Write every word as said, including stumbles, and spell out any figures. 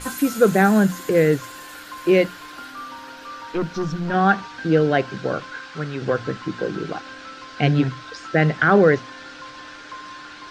That piece of a balance is it it does not feel like work when you work with people you love and you spend hours